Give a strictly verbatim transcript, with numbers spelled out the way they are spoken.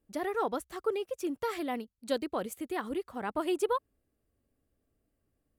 ବଜାରର ଅବସ୍ଥାକୁ ନେଇକି ଚିନ୍ତା ହେଲାଣି । ଯଦି ପରିସ୍ଥିତି ଆହୁରି ଖରାପ ହେଇଯିବ?